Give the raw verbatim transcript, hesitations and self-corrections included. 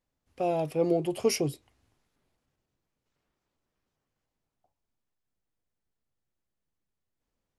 Pas vraiment d'autre chose.